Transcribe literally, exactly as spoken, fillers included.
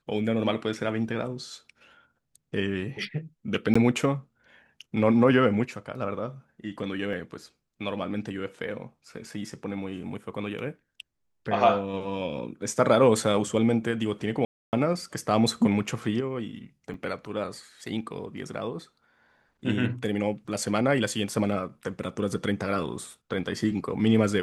o un día normal puede ser a veinte grados. Eh, Depende mucho. No, no llueve mucho acá, la verdad. Y cuando llueve, pues normalmente llueve feo. Se- sí, se pone muy, muy feo cuando llueve. Ajá. Pero está raro, o sea, usualmente, digo, tiene como semanas que estábamos con mucho frío y temperaturas cinco o diez grados. Y Ujú. terminó la semana y la siguiente semana temperaturas de treinta grados, treinta y cinco mínimas de